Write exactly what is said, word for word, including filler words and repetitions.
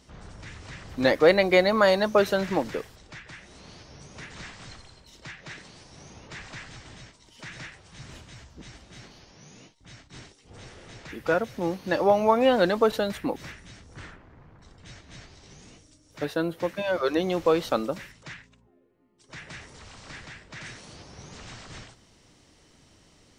Nek kowe neng kene mainnya poison smoke, Cuk. Karepmu, nek wong-wonge anggone poison smoke. Poison smoke anggone new poison to.